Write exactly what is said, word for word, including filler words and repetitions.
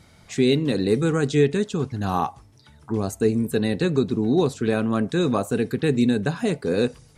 train labour රජයට චෝදනා. ගෘහස්ථ හිංසනයට ගොදුරු වූ ඕස්ට්‍රේලියානුවන්ට වසරකට දින දහයක